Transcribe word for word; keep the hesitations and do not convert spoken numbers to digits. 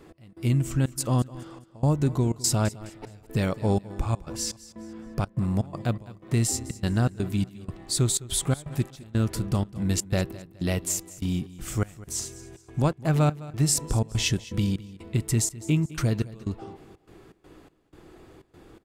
and influence on all the gold sides have their own powers. But more about this in another video, so subscribe to the channel to don't miss that. Let's be friends. Whatever this power should be, it is incredible.